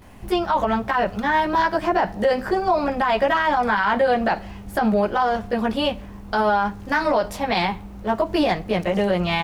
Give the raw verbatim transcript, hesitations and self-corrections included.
จริงออกกำลังกายแบบง่ายมากก็แค่แบบเดินขึ้นลงบันไดก็ได้แล้วนะเดินแบบสมมุติเราเป็นคนที่เออนั่งรถใช่ไหมแล้วก็เปลี่ยนเปลี่ยนไปเดินไง